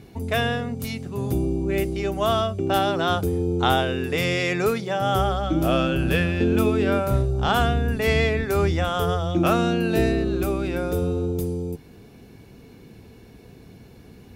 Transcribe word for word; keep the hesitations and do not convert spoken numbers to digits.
Qu'un petit trou et tire-moi par là. Alléluia, Alléluia, Alléluia, Alléluia.